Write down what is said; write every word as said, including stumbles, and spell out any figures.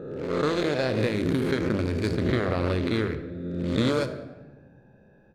Disappeared on Lake Erie.